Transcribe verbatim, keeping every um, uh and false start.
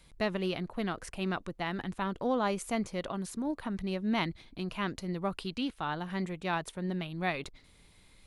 Beverly and Quinnox came up with them and found all eyes centered on a small company of men encamped in the rocky defile a hundred yards from the main road.